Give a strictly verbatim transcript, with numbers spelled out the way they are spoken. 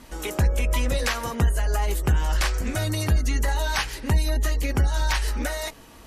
ਕਿ ਤੱਕ ਕਿਵੇਂ ਲਾਵਾਂ ਮਜ਼ਾ ਲਾਈਫ ਦਾ ਮੈਂ ਨਹੀਂ ਰਜਦਾ ਨਹੀਂ ਥੱਕਦਾ ਮੈਂ